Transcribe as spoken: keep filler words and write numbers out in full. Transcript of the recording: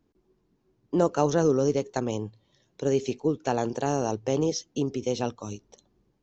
No causa dolor directament, però dificulta l'entrada del penis i impedeix el coit.